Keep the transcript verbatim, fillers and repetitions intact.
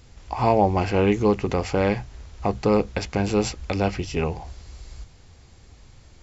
half of my salary goes to the fare after expenses I left with zero